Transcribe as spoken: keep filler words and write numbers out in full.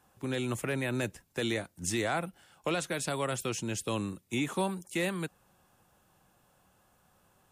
που είναι ελληνοφρένια τελεία νετ τελεία τζι άρ. Ο Λάσκαρης Αγοραστός είναι στον ήχο και με